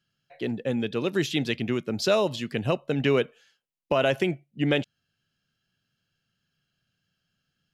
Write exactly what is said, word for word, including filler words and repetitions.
and, and the delivery streams, they can do it themselves. You can help them do it. But I think you mentioned